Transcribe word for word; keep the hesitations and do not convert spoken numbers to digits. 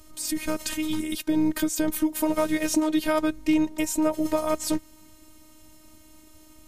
Psychiatrie. Ich bin Christian Pflug von Radio Essen und ich habe den Essener Oberarzt und